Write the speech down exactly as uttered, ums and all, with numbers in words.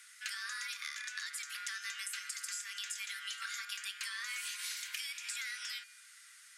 어차피 떠나면 상처도 상해 채로 미워하게 될걸. 그 장을